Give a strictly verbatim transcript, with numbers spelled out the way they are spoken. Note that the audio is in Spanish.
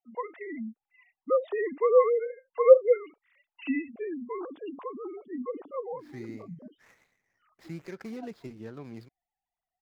porque, no sé, puedo ver, puedo ver chistes, puedo hacer cosas así con esa voz. Sí. Entonces, Sí, creo que yo elegiría lo mismo.